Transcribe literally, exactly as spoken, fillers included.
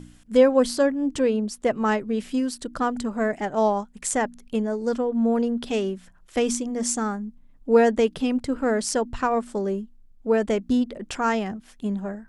There were certain dreams that might refuse to come to her at all except in a little morning cave facing the sun, where they came to her so powerfully, where they beat a triumph in her.